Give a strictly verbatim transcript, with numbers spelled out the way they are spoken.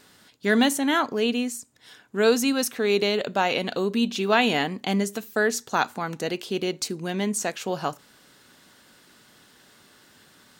You're missing out, ladies. Rosie was created by an O B G Y N and is the first platform dedicated to women's sexual health.